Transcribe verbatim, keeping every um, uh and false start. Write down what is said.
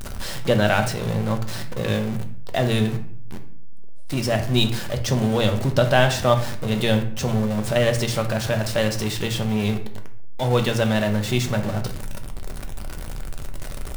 generációinak elő fizetni egy csomó olyan kutatásra, vagy egy olyan csomó olyan fejlesztésre, akár saját fejlesztésre is, ami ahogy az em er en es is megváltozott.